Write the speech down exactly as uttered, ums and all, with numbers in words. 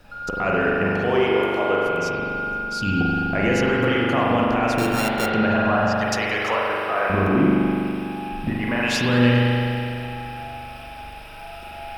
either employee or public facing. So I guess everybody who caught one password wrapped up in the headlines can take a collective pride of relief. Did you manage to learn anything?